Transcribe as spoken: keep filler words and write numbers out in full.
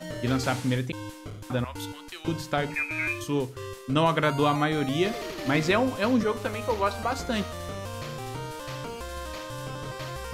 de lançar a primeira temporada, novos conteúdos, tá? Isso não agradou a maioria, mas é um, é um jogo também que eu gosto bastante.